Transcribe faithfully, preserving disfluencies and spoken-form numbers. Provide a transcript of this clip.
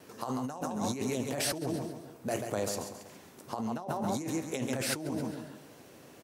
Han navngir en person. Märk vad jag sa. Han navngir en person.